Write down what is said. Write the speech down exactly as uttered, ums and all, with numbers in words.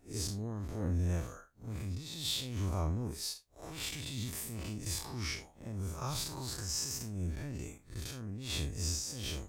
is more important than ever. When conditions change without notice, quick strategic thinking is crucial, and with obstacles consistently impending, determination is essential.